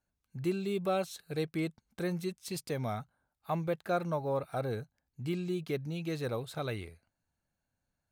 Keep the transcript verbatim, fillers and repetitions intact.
दिल्ली बास rapid transit सिस्टमआ Ambedkar नगर आरो दिल्ली गेटनि गेजेराव सालायो।